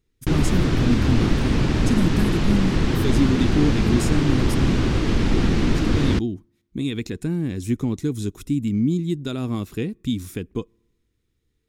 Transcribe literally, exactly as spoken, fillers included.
Vous pensez à votre premier commentaire? Tu sais, dans le temps d'école, vous faisiez vos dépôts avec vos cernes à l'abstinence. C'était bien beau. Mais avec le temps, à ce vieux compte-là vous a coûté des milliers de dollars en frais, puis vous ne faites pas